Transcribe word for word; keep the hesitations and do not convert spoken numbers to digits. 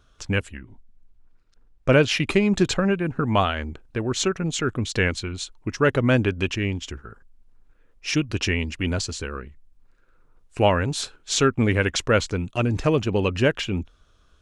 nephew. But as she came to turn it in her mind, there were certain circumstances which recommended the change to her, should the change be necessary. Florence certainly had expressed an unintelligible objection